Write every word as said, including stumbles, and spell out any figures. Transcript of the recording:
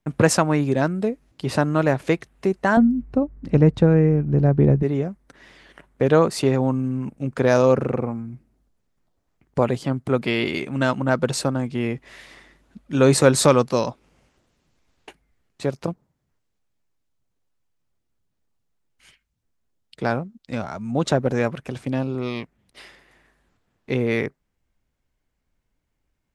empresa muy grande, quizás no le afecte tanto el hecho de, de la piratería, pero si es un, un creador, por ejemplo, que una, una persona que lo hizo él solo todo, ¿cierto? Claro, eh, ah, mucha pérdida porque al final, eh,